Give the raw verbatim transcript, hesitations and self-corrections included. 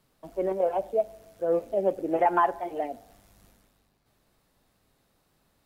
almacenes de Valle, productos de primera marca en la